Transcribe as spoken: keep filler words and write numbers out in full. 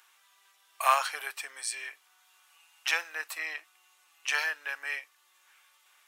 ahiretimizi, cenneti, cehennemi,